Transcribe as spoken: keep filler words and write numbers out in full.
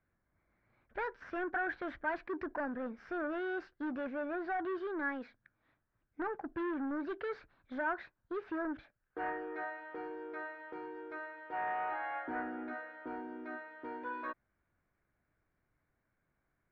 Pede sempre aos teus pais que te comprem C Ds e D V Ds originais. Não copies músicas, jogos e filmes.